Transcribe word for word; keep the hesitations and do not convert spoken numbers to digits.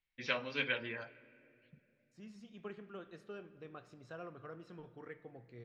y seamos en realidad. Sí, sí, sí. Y por ejemplo, esto de, de maximizar a lo mejor a mí se me ocurre como que